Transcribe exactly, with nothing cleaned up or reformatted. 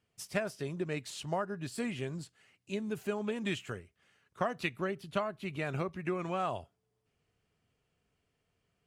testing to make smarter decisions in the film industry. Kartik, great to talk to you again. Hope you're doing well.